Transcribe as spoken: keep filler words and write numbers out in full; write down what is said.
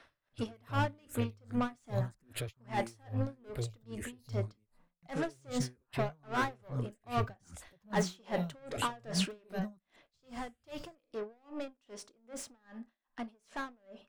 He had hardly greeted Marcella, who had certainly looked to be greeted. Ever since her arrival in August, as she had told Aldous Raeburn, she had taken a warm interest in this man and his family.